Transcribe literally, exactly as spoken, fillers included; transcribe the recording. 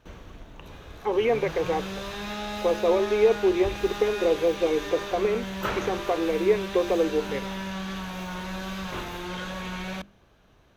Havien de casar-se. Qualsevol dia podien sorprendre's des del testament i se'n parlarien tota l'Albufera.